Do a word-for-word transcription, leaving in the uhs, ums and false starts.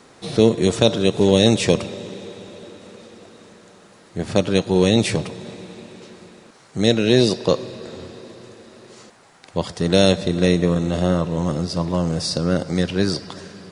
يفرق وينشر يفرق وينشر من رزق واختلاف الليل والنهار وما أنزل الله من السماء من رزق